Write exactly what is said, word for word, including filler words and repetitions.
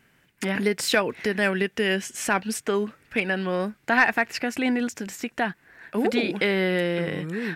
Ja. Lidt sjovt. Den er jo lidt øh, samme sted på en eller anden måde. Der har jeg faktisk også lige en lille statistik der. Uh. Fordi øh, uh.